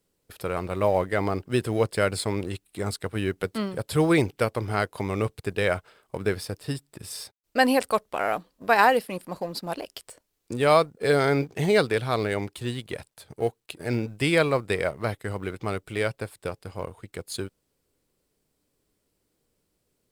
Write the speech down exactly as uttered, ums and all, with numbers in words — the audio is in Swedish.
efter andra lagar. Man vidtog åtgärder som gick ganska på djupet. Mm. Jag tror inte att de här kommer upp till det av det vi sett hittills. Men helt kort bara då. Vad är det för information som har läckt? Ja, en hel del handlar ju om kriget. Och en del av det verkar ha blivit manipulerat efter att det har skickats ut